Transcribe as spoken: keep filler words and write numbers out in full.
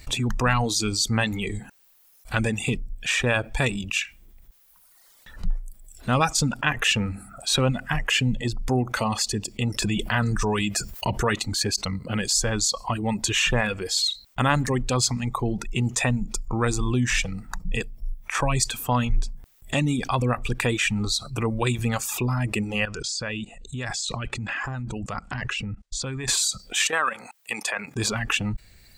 to your browser's menu and then hit Share Page. Now that's an action. So an action is broadcasted into the Android operating system and it says, I want to share this. And Android does something called intent resolution. It tries to find any other applications that are waving a flag in the air that say, yes, I can handle that action. So this sharing intent, this action,